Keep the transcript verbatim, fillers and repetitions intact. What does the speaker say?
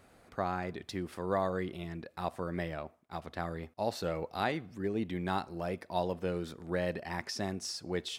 Pride to Ferrari and Alfa Romeo, AlphaTauri. Also, I really do not like all of those red accents, which